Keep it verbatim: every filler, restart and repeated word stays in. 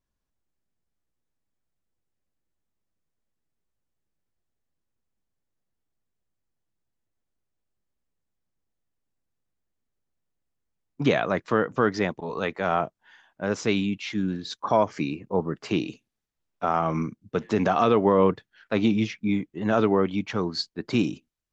Yeah, like for for example, like uh let's say you choose coffee over tea. Um, but in the other world, like you you, you in the other world you chose the tea.